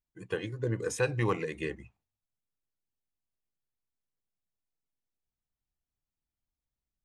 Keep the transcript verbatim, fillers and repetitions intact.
التغيير ده بيبقى سلبي ولا ايجابي؟